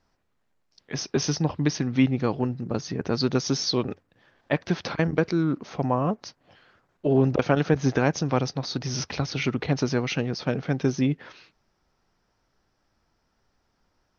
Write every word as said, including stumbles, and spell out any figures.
Es, es ist noch ein bisschen weniger rundenbasiert. Also das ist so ein Active Time Battle Format. Und bei Final Fantasy dreizehn war das noch so dieses klassische, du kennst das ja wahrscheinlich aus Final Fantasy.